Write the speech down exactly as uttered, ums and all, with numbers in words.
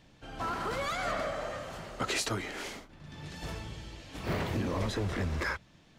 Aquí estoy. Y lo vamos a enfrentar.